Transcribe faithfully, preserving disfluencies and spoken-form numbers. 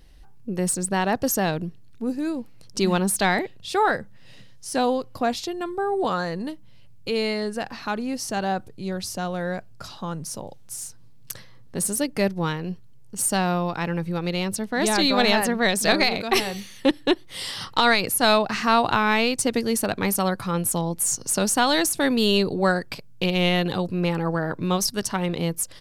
This is that episode. Woohoo. Do you want to start? Sure. So question number one is, how do you set up your seller consults? This is a good one. So I don't know if you want me to answer first yeah, or you want ahead. to answer first. No, okay. Go ahead. All right. So how I typically set up my seller consults. So sellers for me work in a manner where most of the time it's